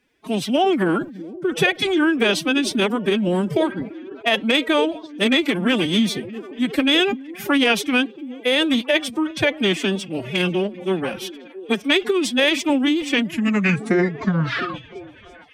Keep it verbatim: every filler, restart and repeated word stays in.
Because longer, protecting your investment has never been more important. At Maaco, they make it really easy. You come in, free estimate, and the expert technicians will handle the rest. With Maaco's national reach and community focus,